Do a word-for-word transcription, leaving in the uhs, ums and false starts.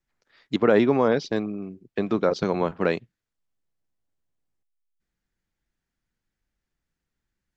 Y por ahí, ¿cómo es? En, en tu casa, ¿cómo es por ahí?